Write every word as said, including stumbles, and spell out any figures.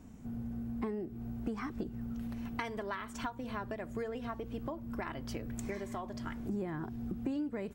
and be happy. And the last healthy habit of really happy people, gratitude. Hear this all the time. Yeah, being grateful.